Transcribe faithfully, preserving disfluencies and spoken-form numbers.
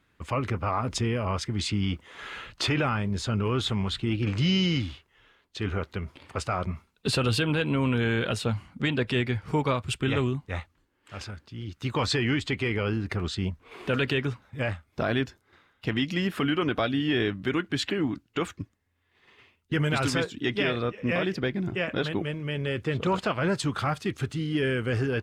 folk er parat til at, skal vi sige, tilegne sig noget, som måske ikke lige tilhørte dem fra starten. Så der er simpelthen nogle øh, altså, vintergække huggere på spil ja, derude? Ja, altså de, de går seriøst til gækkeriet, kan du sige. Der bliver gækket? Ja. Dejligt. Kan vi ikke lige for lytterne bare lige, øh, vil du ikke beskrive duften? Jamen hvis altså, du, hvis du, jeg giver ja, dig den ja, bare lige tilbage her. Ja, Værsgo. men, men, men den dufter relativt kraftigt, fordi, øh, hvad hedder